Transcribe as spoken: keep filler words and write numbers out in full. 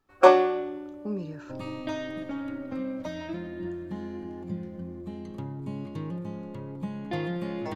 умерев.